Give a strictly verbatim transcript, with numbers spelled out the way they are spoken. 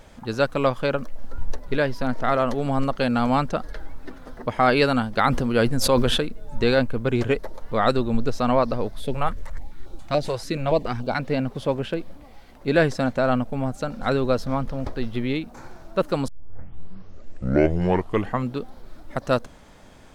جزاك الله خيرا إلهي سبحانه وتعالى أمها النقينا مانتا waxaa iyadana gacanta mujaahidiin soo gashay deegaanka Bariire oo cadowga muddo sanawaad ah oo ku sugnaa taasoo si nabad ah gacanteena ku soo gashay Ilaahay subhanahu wa ta'ala ku mahadsan cadowgaas maanta uu qeybiyay dadka Allahumma lakal hamdu hatta